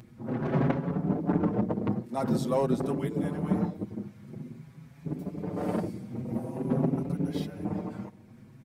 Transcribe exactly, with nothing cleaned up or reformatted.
Not as loud as the wind anyway.